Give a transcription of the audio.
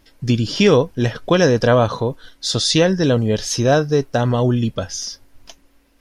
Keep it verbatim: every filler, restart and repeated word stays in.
Dirigió la Escuela de Trabajo Social de la Universidad de Tamaulipas.